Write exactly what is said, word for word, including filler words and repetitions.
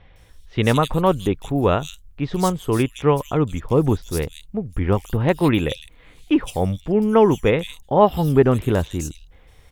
চিনেমাখনত দেখুওৱা কিছুমান চৰিত্ৰ আৰু বিষয়বস্তুৱে মোক বিৰক্তহে কৰিলে। ই সম্পূৰ্ণৰূপে অসংবেদনশীল আছিল।